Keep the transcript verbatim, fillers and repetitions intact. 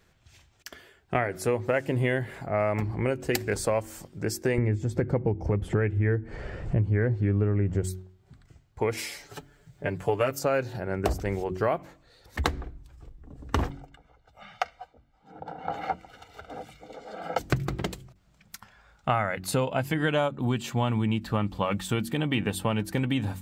All right, so back in here, um, I'm gonna take this off. This thing is just a couple clips right here and here. You literally just push and pull that side, and then this thing will drop. All right, so I figured out which one we need to unplug. So it's gonna be this one. It's gonna be the